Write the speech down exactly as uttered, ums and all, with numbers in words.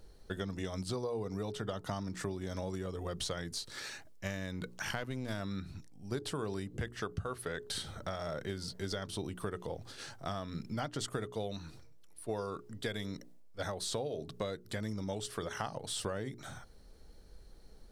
They're going to be on Zillow and Realtor dot com and Trulia and all the other websites. And having them literally picture perfect uh, is is absolutely critical. Um, not just critical for getting the house sold, but getting the most for the house, right?